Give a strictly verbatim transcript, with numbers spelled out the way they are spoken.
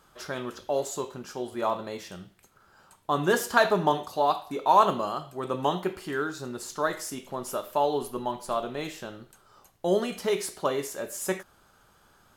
train which also controls the automation. On this type of monk clock, the automa, where the monk appears in the strike sequence that follows the monk's automation, only takes place at six